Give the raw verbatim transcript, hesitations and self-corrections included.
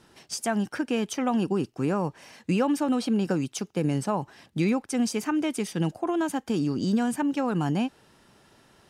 시장이 크게 출렁이고 있고요. 위험선호 심리가 위축되면서 뉴욕 증시 삼 대 지수는 코로나 사태 이후 이 년 삼 개월 만에